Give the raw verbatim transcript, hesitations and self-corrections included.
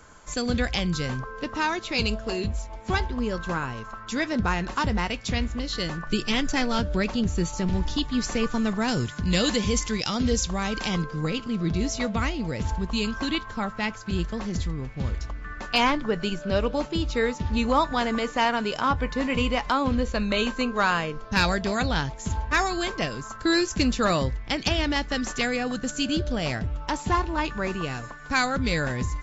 cylinder engine. The powertrain includes front-wheel drive, driven by an automatic transmission. The anti-lock braking system will keep you safe on the road. Know the history on this ride and greatly reduce your buying risk with the included Carfax Vehicle History Report. And with these notable features, you won't want to miss out on the opportunity to own this amazing ride. Power door locks, power windows, cruise control, an A M F M stereo with a C D player, a satellite radio, power mirrors,